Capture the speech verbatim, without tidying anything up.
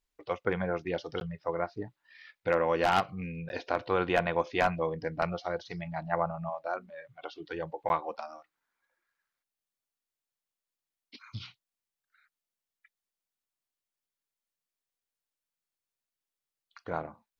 los dos primeros días o tres me hizo gracia, pero luego ya mm, estar todo el día negociando, intentando saber si me engañaban o no, tal, me, me resultó ya un poco agotador. Claro.